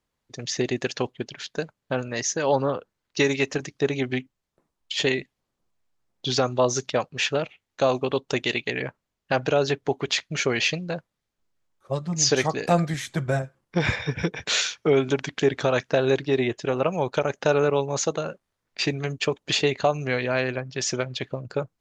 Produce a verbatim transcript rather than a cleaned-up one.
Bizim seridir Tokyo Drift'te. Her neyse onu geri getirdikleri gibi şey düzenbazlık yapmışlar. Gal Gadot da geri geliyor. Yani birazcık boku çıkmış o işin de. Kadın Sürekli uçaktan düştü be. öldürdükleri karakterleri geri getiriyorlar ama o karakterler olmasa da filmin çok bir şey kalmıyor ya, eğlencesi bence kanka.